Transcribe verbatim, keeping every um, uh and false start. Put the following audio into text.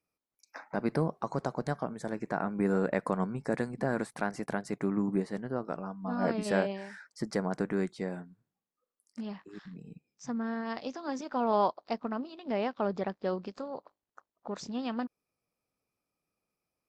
Tapi tuh aku takutnya kalau misalnya kita ambil ekonomi, kadang kita harus transit-transit dulu. Biasanya tuh agak lama, Oh nggak iya bisa iya. sejam atau dua jam. Iya. Ini. Sama itu nggak sih kalau ekonomi ini nggak ya kalau jarak jauh gitu kursinya nyaman?